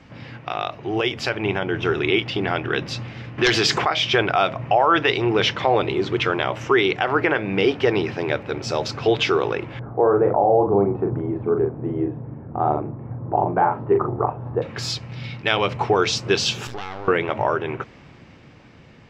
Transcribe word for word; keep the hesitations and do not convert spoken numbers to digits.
uh, late seventeen hundreds, early eighteen hundreds, there's this question of, are the English colonies, which are now free, ever going to make anything of themselves culturally? Or are they all going to be sort of these um, bombastic rustics? Now, of course, this flowering of art and